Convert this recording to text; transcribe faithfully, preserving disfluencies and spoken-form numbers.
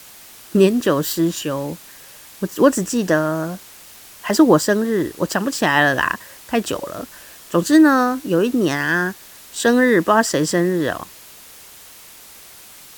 年久失修，我我只记得还是我生日，我想不起来了啦，太久了。总之呢，有一年啊，生日不知道谁生日哦，